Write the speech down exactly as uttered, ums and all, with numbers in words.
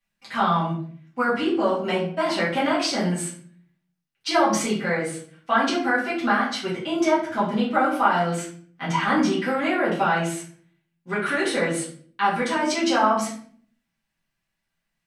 dot com, where people make better connections. Job seekers, find your perfect match with in-depth company profiles and handy career advice. Recruiters, advertise your jobs